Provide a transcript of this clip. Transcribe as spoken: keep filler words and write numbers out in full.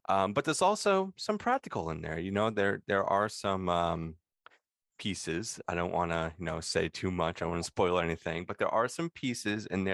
Um, but there's also some practical in there. You know, there there are some um, pieces. I don't want to, you know, say too much. I don't want to spoil anything, but there are some pieces in there